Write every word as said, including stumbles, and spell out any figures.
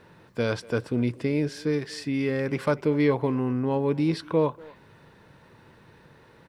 da statunitense si è rifatto vivo con un nuovo disco